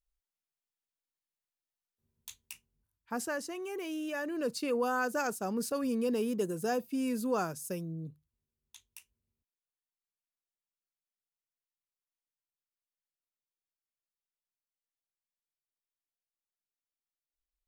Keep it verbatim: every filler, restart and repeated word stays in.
Hasashen yanayi ya nuna cewa za a samu sauyin yanayi daga zafi zuwa sanyi.